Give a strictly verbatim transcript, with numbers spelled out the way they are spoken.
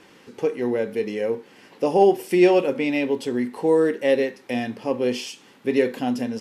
put your web video. The whole field of being able to record, edit, and publish video content is